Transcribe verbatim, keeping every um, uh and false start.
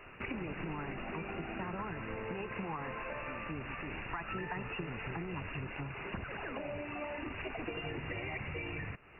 Make more. 에스비씨 dot org. Make more. Brought to you by T. Only at T V.